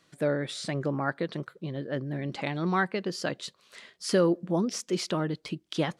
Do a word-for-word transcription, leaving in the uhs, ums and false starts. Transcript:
their single market and, you know, and their internal market as such. So once they started to get